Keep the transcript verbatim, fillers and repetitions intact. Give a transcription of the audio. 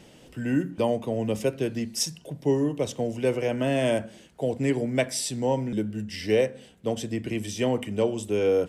plu. Donc, on a fait des petites coupures parce qu'on voulait vraiment contenir au maximum le budget. Donc, c'est des prévisions avec une hausse de